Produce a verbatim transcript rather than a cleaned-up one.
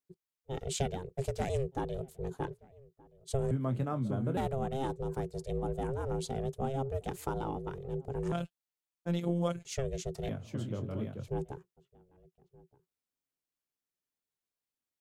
kedjan, vilket jag inte hade gjort för mig själv. Så hur man kan använda det då, det är att man faktiskt involverar någon och säger, vet vad, jag brukar falla av vagnen på den här. Men i år tjugo tjugotre, ja, tjugo tjugotre.